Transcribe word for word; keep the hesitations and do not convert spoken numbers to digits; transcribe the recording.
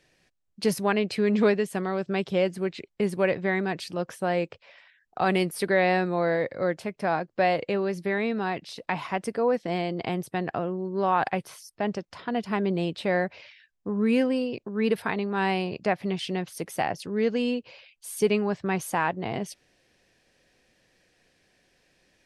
just wanted to enjoy the summer with my kids, which is what it very much looks like on Instagram or, or TikTok. But it was very much, I had to go within and spend a lot. I spent a ton of time in nature, really redefining my definition of success, really sitting with my sadness,